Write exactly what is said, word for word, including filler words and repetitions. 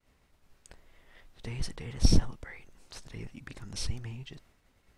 Today is a day to celebrate. It's the day that you become the same age as